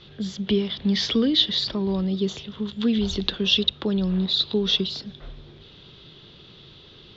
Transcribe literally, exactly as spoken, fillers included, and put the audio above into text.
сбер не слышишь салона если вы выведи дружить понял не слушайся